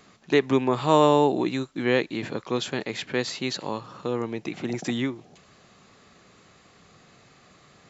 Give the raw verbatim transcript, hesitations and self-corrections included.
Late bloomer, how would you react if a close friend expressed his or her romantic feelings to you?